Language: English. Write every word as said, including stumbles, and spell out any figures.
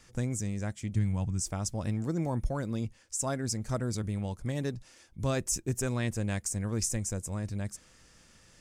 things, and he's actually doing well with his fastball. And really more importantly, sliders and cutters are being well commanded, but it's Atlanta next, and it really stinks that it's Atlanta next.